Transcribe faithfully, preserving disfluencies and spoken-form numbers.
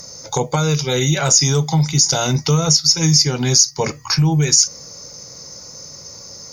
La Copa del Rey ha sido conquistada en todas sus ediciones por clubes.